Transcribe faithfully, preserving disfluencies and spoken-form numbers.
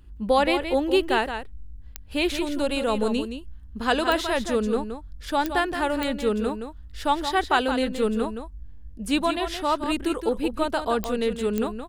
বরের অঙ্গীকার, হে সুন্দরী রমণী, ভালোবাসার জন্য, সন্তান ধারণের জন্য, সংসার পালনের জন্য, জীবনের সব ঋতুর অভিজ্ঞতা অর্জনের জন্য।